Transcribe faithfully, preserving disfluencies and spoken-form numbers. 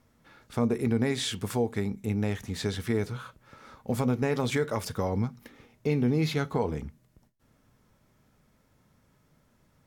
van de Indonesische bevolking in negentien zesenveertig om van het Nederlands juk af te komen, Indonesia Calling.